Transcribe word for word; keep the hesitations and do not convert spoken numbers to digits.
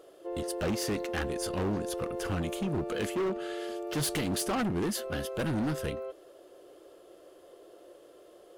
It's basic and it's old, it's got a tiny keyboard, but if you're just getting started with this, well, it's better than nothing.